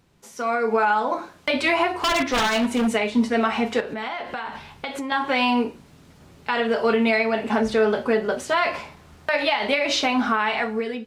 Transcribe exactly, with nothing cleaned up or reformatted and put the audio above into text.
so well. They do have quite a drying sensation to them, I have to admit, but it's nothing out of the ordinary when it comes to a liquid lipstick. So yeah, there is Shanghai, a really